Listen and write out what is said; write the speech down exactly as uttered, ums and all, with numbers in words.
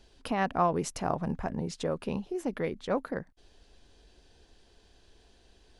Can't always tell when Putney's joking. He's a great joker.